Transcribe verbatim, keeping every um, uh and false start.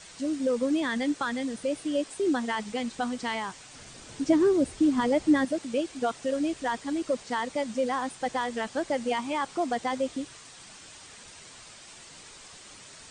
जो लोगों ने आनन फानन उसे सीएचसी महाराजगंज पहुंचाया, जहां उसकी हालत नाजुक देख डॉक्टरों ने प्राथमिक उपचार कर जिला अस्पताल रेफर कर दिया है। आपको बता दें कि